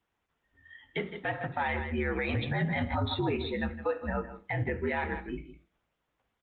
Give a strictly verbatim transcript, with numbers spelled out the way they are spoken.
It specifies the arrangement and punctuation of footnotes and bibliographies.